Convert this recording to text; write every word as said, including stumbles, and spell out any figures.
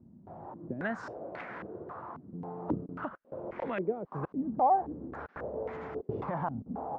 Dennis? Oh my gosh, is that your car? Yeah.